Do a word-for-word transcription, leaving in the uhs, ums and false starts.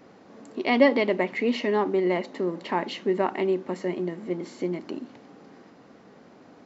He added that the battery should not be left to charge without any person in the vicinity.